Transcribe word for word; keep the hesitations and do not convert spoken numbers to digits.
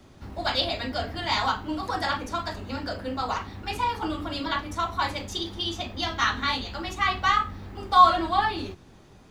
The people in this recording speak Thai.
อุบัติเหตุมันเกิดขึ้นแล้วอ่ะมึงก็ควรจะรับผิดชอบกับสิ่งที่มันเกิดขึ้นป่าวะไม่ใช่คนนู้นคนนี้มารับผิดชอบคอยเช็ดขี้ขี้เช็ดเยี่ยวตามให้เนี่ยก็ไม่ใช่ปะมึงโตแล้วนะเว้ย